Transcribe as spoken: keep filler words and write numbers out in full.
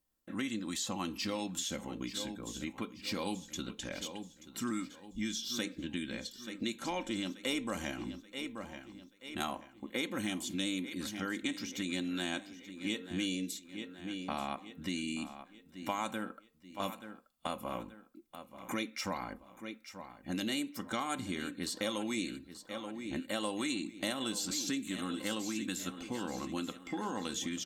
reading that we saw in Job several weeks ago, that he put Job to the test through, used Satan to do that. And he called to him Abraham. Abraham. Now, Abraham's name is very interesting in that it means uh, the father of, of a Of a great tribe, great tribe, and the name for God here is Elohim. Is Elohim, and Elohim, El is the singular, and Elohim is the plural. And when the plural is used,